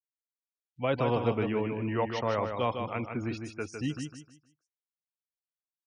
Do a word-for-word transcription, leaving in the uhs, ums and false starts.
Weitere Rebellionen in Yorkshire brachen angesichts des Siegs